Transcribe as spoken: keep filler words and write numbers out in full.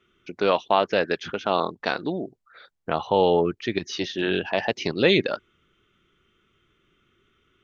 都要花在在车上赶路，然后这个其实还还挺累的。